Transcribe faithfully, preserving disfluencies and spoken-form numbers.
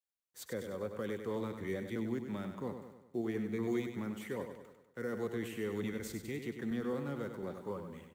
сказала политолог Венди Уитман Коп, Уинди Уитман Чоп, работающая в университете Камерона в Оклахоме.